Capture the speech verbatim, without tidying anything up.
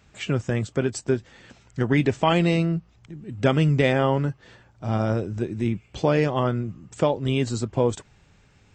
of things, but it's the, the redefining, dumbing down, uh, the the play on felt needs as opposed to